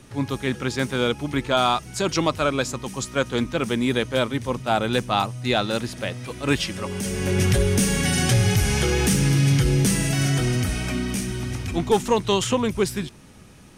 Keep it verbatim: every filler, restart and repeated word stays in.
appunto che il Presidente della Repubblica Sergio Mattarella è stato costretto a intervenire per riportare le parti al rispetto reciproco. Un confronto solo in questi